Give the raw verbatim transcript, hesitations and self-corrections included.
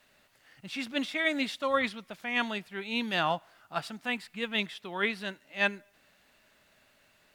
And she's been sharing these stories with the family through email, uh, some Thanksgiving stories, and, and